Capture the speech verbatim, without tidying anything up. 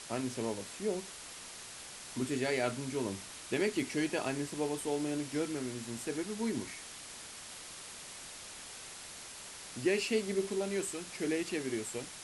Annesi babası yok. Bu çocuğa yardımcı olun. Demek ki köyde annesi babası olmayanı görmememizin sebebi buymuş. Ya şey gibi kullanıyorsun, köleye çeviriyorsun.